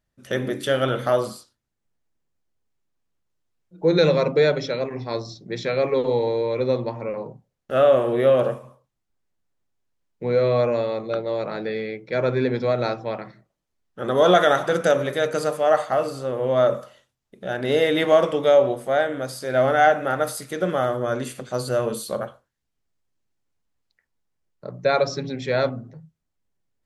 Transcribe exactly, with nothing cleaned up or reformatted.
تحب تشغل الحظ؟ كل الغربية بيشغلوا الحظ، بيشغلوا رضا البحراوي. اه، ويارا. ويارا، الله ينور عليك، يارا دي اللي بتولع الفرح. انا بقول لك، انا حضرت قبل كده كذا فرح حظ. هو يعني ايه ليه برضه جو، فاهم؟ بس لو انا قاعد مع نفسي كده ما ماليش في الحظ قوي الصراحه. طب تعرف سمسم شهاب؟